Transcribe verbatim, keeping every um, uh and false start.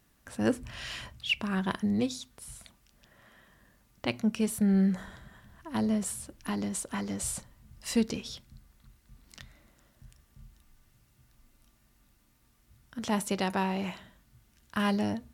Das heißt, spare an nichts. Deckenkissen, alles, alles, alles für dich. Und lass dir dabei alle